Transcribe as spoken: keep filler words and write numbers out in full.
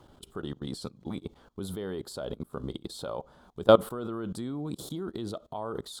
pretty recently was very exciting for me. So without further ado, here is our exclusive